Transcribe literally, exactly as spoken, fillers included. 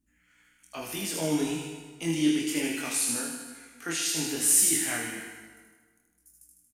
Of these only, India became a customer, purchasing the Sea Harrier.